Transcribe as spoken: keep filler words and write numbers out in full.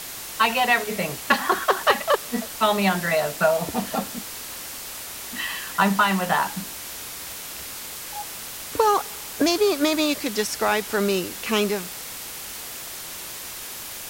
I get everything. Just call me Andrea, so I'm fine with that. Well, maybe maybe you could describe for me kind of